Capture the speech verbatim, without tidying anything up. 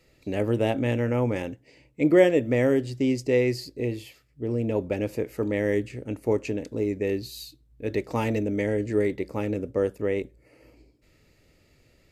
Never that man or no man. And granted, marriage these days is really no benefit for marriage. Unfortunately, there's a decline in the marriage rate, decline in the birth rate.